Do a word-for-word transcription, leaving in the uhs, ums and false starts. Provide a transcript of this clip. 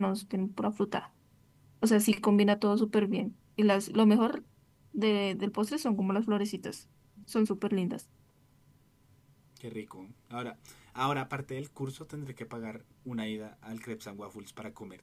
nos den pura fruta. O sea, sí combina todo súper bien. Y las, lo mejor de, del postre son como las florecitas. Son súper lindas. Qué rico. Ahora, ahora aparte del curso tendré que pagar una ida al Crepes and Waffles para comer.